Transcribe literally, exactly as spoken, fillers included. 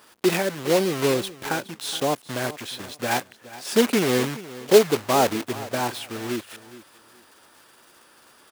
It had one of those patent soft mattresses that, sinking in, hold the body in bas relief.